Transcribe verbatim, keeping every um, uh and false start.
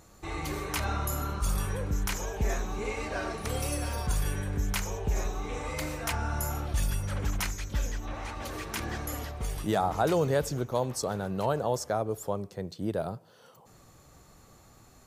Ja, hallo und herzlich willkommen zu einer neuen Ausgabe von Kennt Jeder.